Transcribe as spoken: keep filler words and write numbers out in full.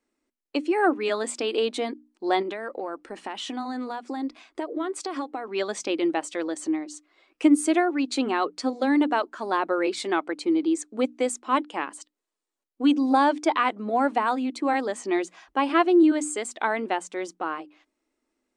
If you're a real estate agent, lender, or professional in Loveland that wants to help our real estate investor listeners, consider reaching out to learn about collaboration opportunities with this podcast. We'd love to add more value to our listeners by having you assist our investors by